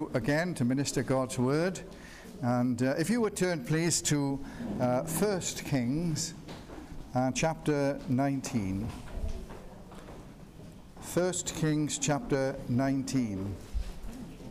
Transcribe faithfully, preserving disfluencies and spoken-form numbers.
Again to minister God's word, and uh, if you would turn please to uh, First Kings uh, chapter nineteen. First Kings chapter nineteen.